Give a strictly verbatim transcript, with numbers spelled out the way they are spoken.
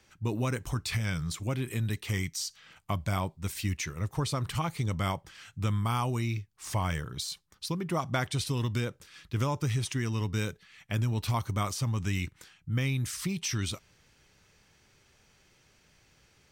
but what it portends, what it indicates about the future. And of course, I'm talking about the Maui fires. So let me drop back just a little bit, develop the history a little bit, and then we'll talk about some of the main features.